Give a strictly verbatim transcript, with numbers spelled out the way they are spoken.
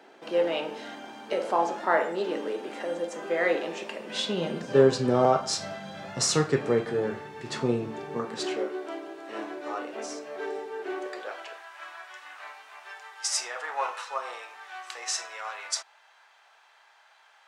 Giving, it falls apart immediately because it's a very intricate machine. There's not a circuit breaker between orchestra and audience, the conductor. You see everyone playing facing the audience.